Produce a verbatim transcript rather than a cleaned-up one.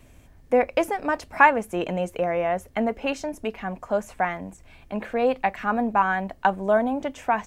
There isn't much privacy in these areas, and the patients become close friends and create a common bond of learning to trust